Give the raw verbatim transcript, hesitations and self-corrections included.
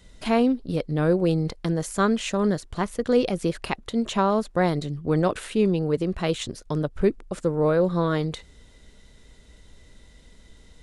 came, yet no wind, and the sun shone as placidly as if Captain Charles Brandon were not fuming with impatience on the poop of the Royal Hind.